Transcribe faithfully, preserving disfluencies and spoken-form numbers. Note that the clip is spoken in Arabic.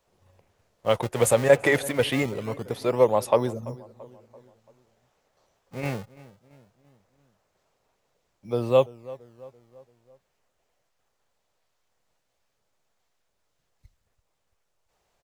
انا كنت بسميها كي اف سي ماشين لما كنت في سيرفر مع اصحابي زمان. امم بالظبط.